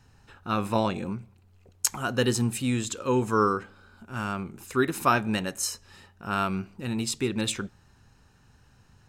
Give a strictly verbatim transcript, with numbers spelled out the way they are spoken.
uh, volume uh, that is infused over um, three to five minutes, um, and it needs to be administered